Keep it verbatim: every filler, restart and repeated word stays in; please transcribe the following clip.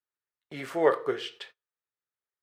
Ivoorkust